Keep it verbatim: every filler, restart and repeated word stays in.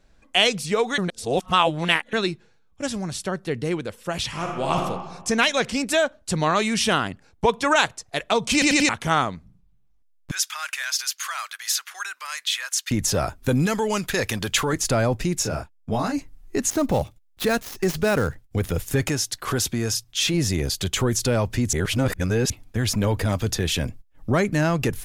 eggs, yogurt, really. Who doesn't want to start their day with a fresh hot waffle? Tonight, La Quinta, tomorrow you shine. Book direct at L Q dot com. This podcast is proud to be supported by Jets Pizza, the number one pick in Detroit-style pizza. Why? It's simple. Jets is better. With the thickest, crispiest, cheesiest Detroit-style pizza in this, there's no competition. Right now, get